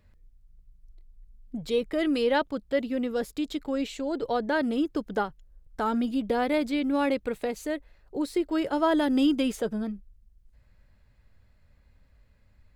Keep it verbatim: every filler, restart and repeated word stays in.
जेकर मेरा पुत्तर यूनीवर्सिटी च कोई शोध औह्दा नेईं तुपदा तां मिगी डर ऐ जे नुआढ़े प्रोफैसर उस्सी कोई हवाला नेईं देई सकङन।